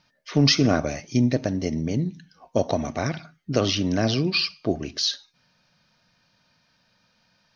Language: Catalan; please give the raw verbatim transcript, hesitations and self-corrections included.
Funcionava independentment o com a part dels gimnasos públics.